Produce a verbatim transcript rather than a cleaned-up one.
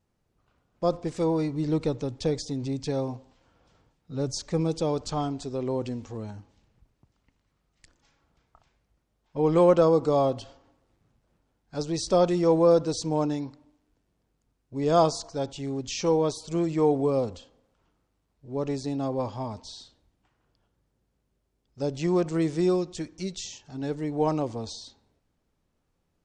But before we, we look at the text in detail, let's commit our time to the Lord in prayer. O Lord, our God, as we study your word this morning, we ask that you would show us through your word what is in our hearts, that you would reveal to each and every one of us